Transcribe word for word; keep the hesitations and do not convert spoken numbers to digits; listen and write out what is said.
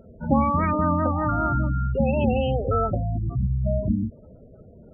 xa yeah.